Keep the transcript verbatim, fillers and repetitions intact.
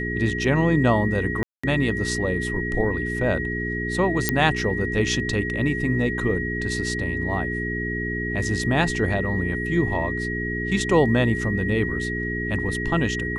It is generally known that a great many of the slaves were poorly fed, so it was natural that they should take anything they could to sustain life. As his master had only a few hogs, he stole many from the neighbors and was punished a